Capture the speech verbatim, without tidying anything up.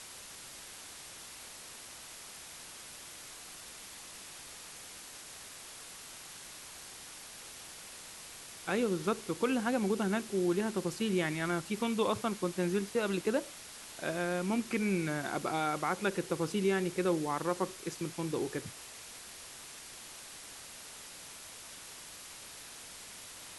ايوه بالظبط، كل حاجه موجوده هناك وليها تفاصيل. يعني انا في فندق اصلا كنت نزلت فيه قبل كده، آه، ممكن ابقى ابعت لك التفاصيل يعني كده، واعرفك اسم الفندق وكده.